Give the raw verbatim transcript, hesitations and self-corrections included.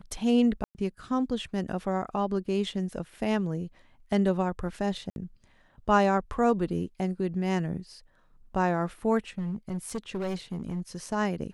obtained by the accomplishment of our obligations of family and of our profession, by our probity and good manners, by our fortune and situation in society.